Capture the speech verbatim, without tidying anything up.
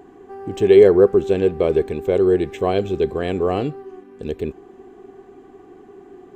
who today are represented by the Confederated Tribes of the Grand Ronde and the Con